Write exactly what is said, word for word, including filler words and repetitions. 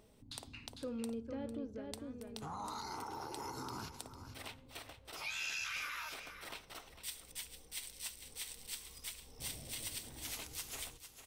Tumni tatu za nane.